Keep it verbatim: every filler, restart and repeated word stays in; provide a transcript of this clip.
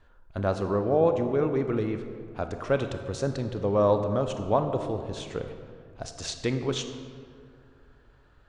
And as a reward you will, we believe, have the credit of presenting to the world the most wonderful history, as distinguished